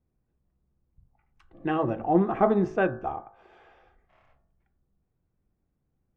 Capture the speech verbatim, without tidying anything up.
Now then, on having said that,